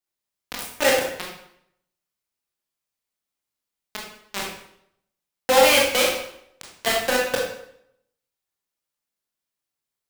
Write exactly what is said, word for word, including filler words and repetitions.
por ende,